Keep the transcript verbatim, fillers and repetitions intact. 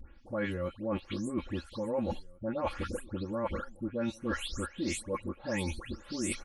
Plato at once removed his chloroma and offered it to the robber, who then first perceived what was hanging to the sleeve.